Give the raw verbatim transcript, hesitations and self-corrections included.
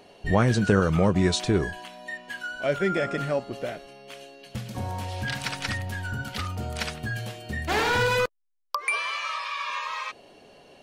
Why isn't there a Morbius two? I think I can help with that.